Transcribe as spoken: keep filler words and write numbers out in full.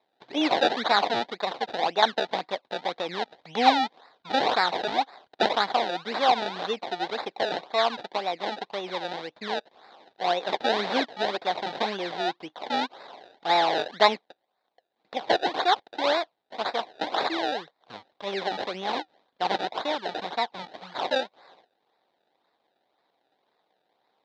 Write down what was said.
Et c'est une chanson qui est construite sur la gamme pentatonique. Boom, deux chansons. Une chanson, on l'a déjà analysée, tu sais déjà c'est quoi la forme, c'est quoi la gamme, c'est quoi les éléments rythmiques. Euh, est-ce qu'il y a un jeu qui vient avec la chanson, le jeu est écrit. Euh, donc, pour faire en sorte que ça soit utile pour les enseignants, donc on va faire de faire un contrôle.